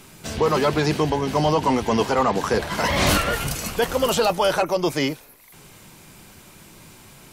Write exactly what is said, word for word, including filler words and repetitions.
Bueno, yo al principio un poco incómodo con que condujera una mujer. ¿Ves cómo no se la puede dejar conducir?